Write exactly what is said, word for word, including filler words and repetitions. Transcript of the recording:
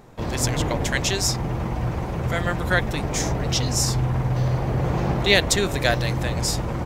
These things are called trenches? If I remember correctly, trenches? But he had two of the goddamn things.